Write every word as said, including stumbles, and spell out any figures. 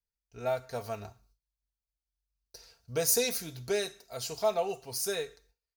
לכוונה. בסעיף י"ב השולחן ערוך פוסק